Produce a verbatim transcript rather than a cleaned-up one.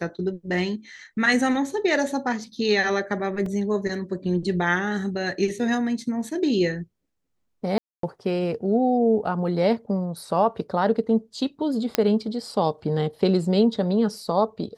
tá tudo bem. Mas eu não sabia dessa parte que ela acabava desenvolvendo um pouquinho de barba. Isso eu realmente não sabia. Porque o, a mulher com S O P, claro que tem tipos diferentes de S O P, né? Felizmente, a minha S O P,